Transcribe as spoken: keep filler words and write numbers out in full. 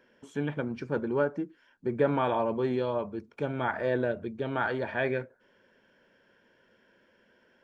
اللي احنا بنشوفها دلوقتي، بتجمع العربية، بتجمع آلة، بتجمع أي حاجة.